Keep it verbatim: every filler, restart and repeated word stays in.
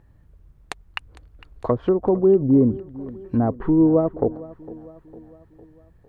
Kɔsɔkɔbɔ ebien na kuruwa kɔk .